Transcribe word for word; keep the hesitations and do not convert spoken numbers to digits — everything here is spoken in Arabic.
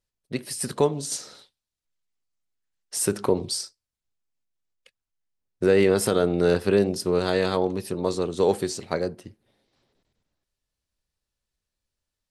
ليك في السيت كومز. السيت كومز زي مثلا فريندز وهاي هاو ميت يور ماذر ذا اوفيس الحاجات دي.